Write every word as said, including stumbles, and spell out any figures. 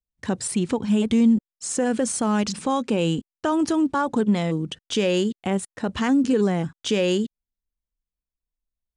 及伺服器端 server-side 科技，當中包括 Node.js 及 Angular.js。